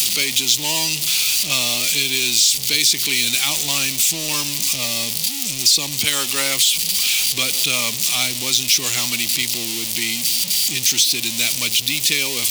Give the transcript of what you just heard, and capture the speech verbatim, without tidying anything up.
pages long. Uh, it is basically in outline form, uh, some paragraphs, but um, I wasn't sure how many people would be interested in that much detail. If